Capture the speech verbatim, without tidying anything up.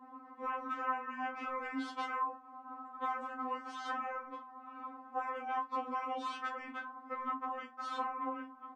Running up the little street in the bright sunlight.